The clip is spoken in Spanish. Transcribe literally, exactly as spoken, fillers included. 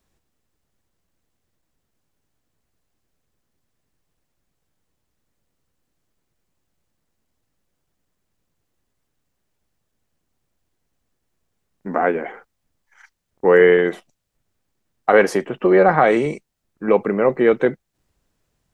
Vaya, pues, a ver, si tú estuvieras ahí, lo primero que yo te